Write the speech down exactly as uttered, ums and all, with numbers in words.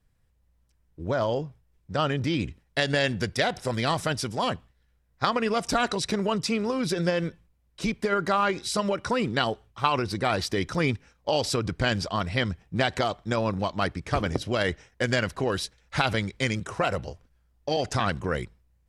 Well done indeed. And then the depth on the offensive line. How many left tackles can one team lose and then keep their guy somewhat clean? Now, how does a guy stay clean also depends on him neck up, knowing what might be coming his way. And then, of course, having an incredible all-time great